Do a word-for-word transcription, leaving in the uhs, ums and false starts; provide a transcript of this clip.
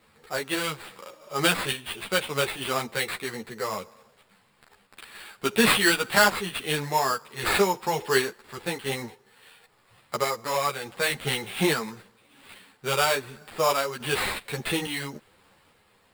I give a message, a special message on Thanksgiving to God. But this year, the passage in Mark is so appropriate for thinking about God and thanking Him that I thought I would just continue